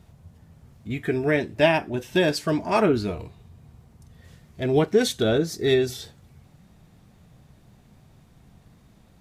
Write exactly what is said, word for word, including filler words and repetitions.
you can rent that with this from AutoZone. And what this does is